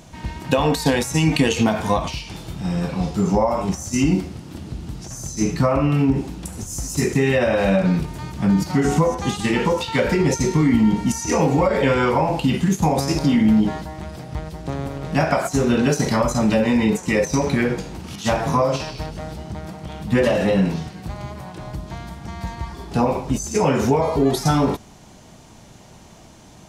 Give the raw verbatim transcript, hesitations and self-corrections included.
Donc, c'est un signe que je m'approche. Euh, on peut voir ici, c'est comme si c'était euh, un petit peu, pas, je dirais pas picoté, mais c'est pas uni. Ici, on voit un rond qui est plus foncé qui est uni. Là, à partir de là, ça commence à me donner une indication que j'approche de la veine. Donc, ici, on le voit au centre.